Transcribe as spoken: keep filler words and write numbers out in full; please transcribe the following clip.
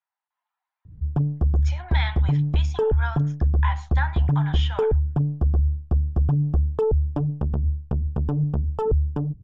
Two men with fishing rods are standing on a shore.